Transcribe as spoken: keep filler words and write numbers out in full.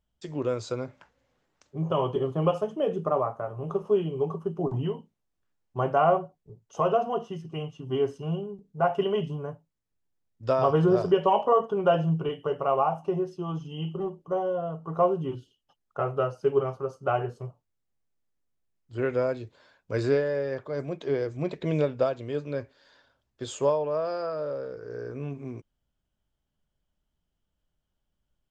Segurança, né? Então, eu te- eu tenho bastante medo de ir pra lá, cara. Nunca fui, nunca fui pro Rio, mas dá, só das notícias que a gente vê assim, dá aquele medinho, né? Uma Dá, vez eu recebi dá. até uma oportunidade de emprego para ir para lá, fiquei receoso de ir por, pra, por causa disso, por causa da segurança da cidade, assim. Verdade. Mas é, é, muito, é muita criminalidade mesmo, né? Pessoal lá, é, não-